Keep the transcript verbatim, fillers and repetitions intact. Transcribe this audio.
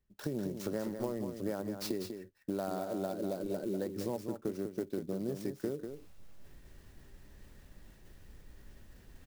une, vraiment une vraie amitié. La, la, la, la, l'exemple que je peux te donner, c'est que